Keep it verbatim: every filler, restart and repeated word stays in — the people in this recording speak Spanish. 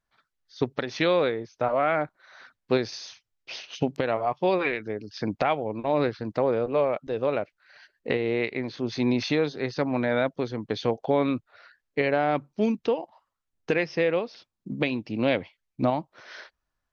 Su precio estaba pues súper abajo de- del centavo, ¿no? Del centavo de dólar. De dólar. Eh, en sus inicios esa moneda pues empezó con, era punto tres ceros veintinueve, ¿no?